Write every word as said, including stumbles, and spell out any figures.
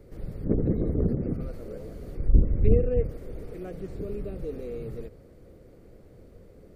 Per la gestualità delle, delle